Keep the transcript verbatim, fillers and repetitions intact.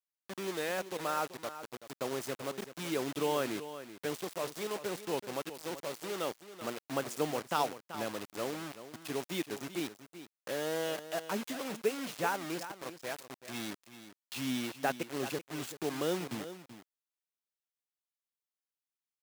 né, tomado. Vou dar um exemplo, uma Turquia, um drone. Pensou sozinho ou não pensou? Foi uma decisão sozinho ou não? Uma, uma decisão mortal, né? Uma decisão que tirou vidas, enfim. É, a gente não vem já nesse processo de, de, da tecnologia nos tomando